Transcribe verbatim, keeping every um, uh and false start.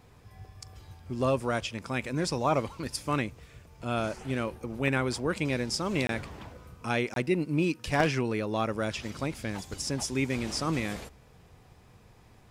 who love Ratchet and Clank, and there's a lot of them. It's funny. Uh, you know, when I was working at Insomniac, I, I didn't meet casually a lot of Ratchet and Clank fans, but since leaving Insomniac,